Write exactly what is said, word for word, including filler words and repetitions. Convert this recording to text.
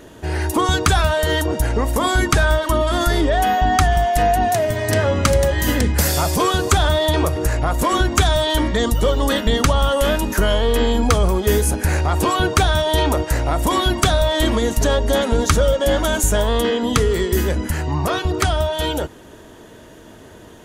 Full time, full time, oh yeah. A full time, a full time, them done with the war and crime, oh yes. A full time, a full time, it's just gonna show them a sign, yeah. Mankind.